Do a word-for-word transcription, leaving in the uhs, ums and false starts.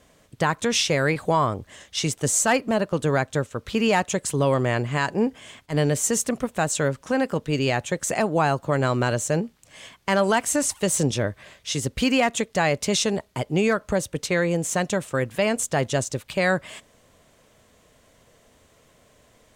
Doctor Sherry Huang. She's the site medical director for Pediatrics Lower Manhattan and an assistant professor of clinical pediatrics at Weill Cornell Medicine. And Alexis Fissinger. She's a pediatric dietitian at New York Presbyterian Center for Advanced Digestive Care.